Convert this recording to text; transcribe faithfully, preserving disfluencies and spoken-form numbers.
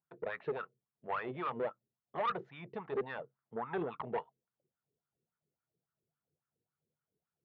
പ്രേക്ഷക വൈകി വന്ന അവരുടെ സീറ്റും തിരിഞ്ഞ് മുന്നിൽ നിൽക്കുമ്പോ